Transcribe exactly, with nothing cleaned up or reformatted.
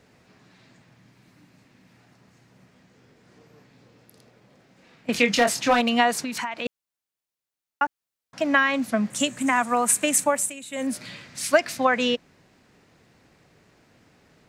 If you're just joining us, we've had a Falcon nine from Cape Canaveral Space Force Station's Slick forty.